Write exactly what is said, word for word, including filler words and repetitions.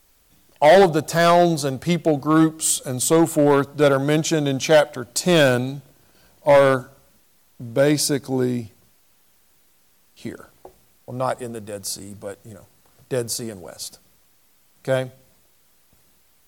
all of the towns and people groups and so forth that are mentioned in chapter ten are basically here. Well, not in the Dead Sea, but, you know, Dead Sea and west. Okay?